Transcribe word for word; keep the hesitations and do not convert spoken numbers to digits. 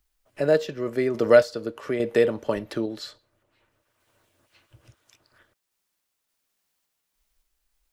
And that should reveal the rest of the Create Datum Point tools.